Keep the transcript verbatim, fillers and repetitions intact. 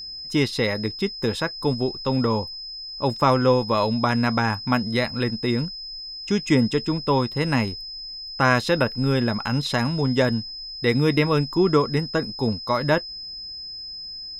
chia sẻ được trích từ sách Công vụ Tông đồ. Ông Phao-lô và ông Ba-na-ba mạnh dạn lên tiếng: Chúa truyền cho chúng tôi thế này: ta sẽ đặt ngươi làm ánh sáng muôn dân, để ngươi đem ơn cứu độ đến tận cùng cõi đất.